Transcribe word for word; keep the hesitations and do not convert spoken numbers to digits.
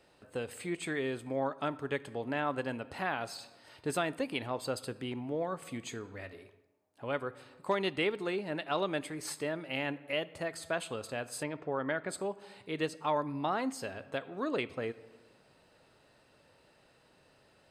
The future is more unpredictable now than in the past. Design thinking helps us to be more future ready. However, according to David Lee, an elementary STEM and EdTech specialist at Singapore American School, it is our mindset that really plays